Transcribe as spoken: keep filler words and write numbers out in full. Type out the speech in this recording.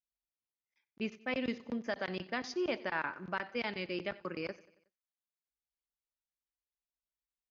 Bizpahiru hizkuntzatan ikasi eta batean ere irakurri ez.